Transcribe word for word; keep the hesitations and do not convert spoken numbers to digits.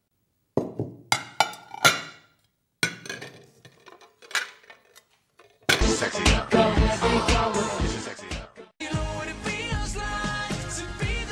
Sexy up.